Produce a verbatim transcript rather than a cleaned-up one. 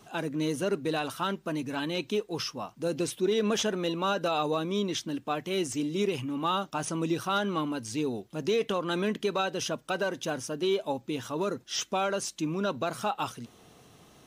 ارګنایزر بلال خان په نگرانۍ کې وشوه. د دستوري مشر ملما د عوامي نېشنل پارټي ضلعي رهنما قاسم علي خان محمدزی و. په دې ټورنمنت کې بعد شب قدر چارصدي او پیښور شپاړس ټیمونه برخه اخلي.